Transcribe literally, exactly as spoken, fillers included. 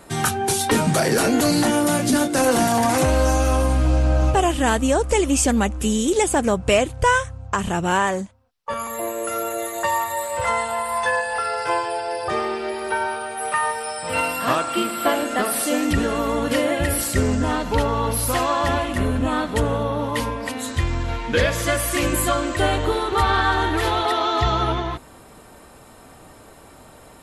Bailando una bachata la. Para Radio Televisión Martí les habló Berta Arrabal. Aquí falta, señores, una voz, hay una voz de ese sinsonte cubano.